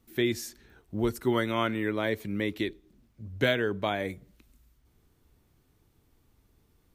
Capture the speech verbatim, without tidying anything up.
face what's going on in your life and make it better by